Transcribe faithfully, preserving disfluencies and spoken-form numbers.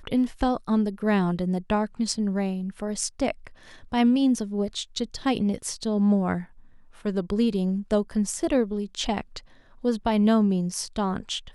and felt on the ground in the darkness and rain for a stick by means of which to tighten it still more, for the bleeding, though considerably checked, was by no means staunched.